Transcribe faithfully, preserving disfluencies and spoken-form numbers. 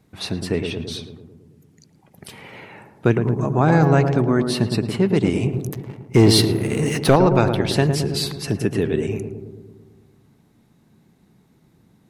of sensations. But why I like the word sensitivity is it's all about your senses, sensitivity.